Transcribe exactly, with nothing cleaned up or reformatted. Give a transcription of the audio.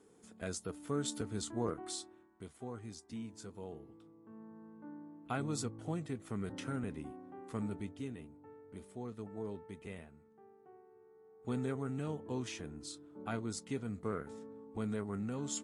as the first of his works, before his deeds of old. I was appointed from eternity, from the beginning, before the world began. When there were no oceans, I was given birth, when there were no